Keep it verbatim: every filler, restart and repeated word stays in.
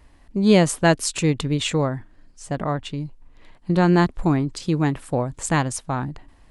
"Yes, that's true, to be sure," said Archie, and on that point he went forth satisfied.